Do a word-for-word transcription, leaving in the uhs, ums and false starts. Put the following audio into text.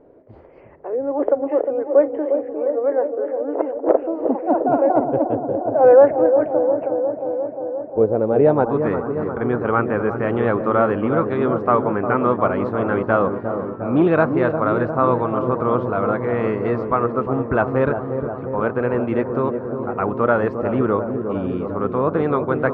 A mí me gusta mucho escribir cuentos y escribir novelas, pero escribir discursos, la verdad es que me cuesta mucho. Pues Ana María Matute, Premio Cervantes de este año y autora del libro que hoy hemos estado comentando, Paraíso Inhabitado. Mil gracias por haber estado con nosotros, la verdad que es para nosotros un placer poder tener en directo a la autora de este libro y sobre todo teniendo en cuenta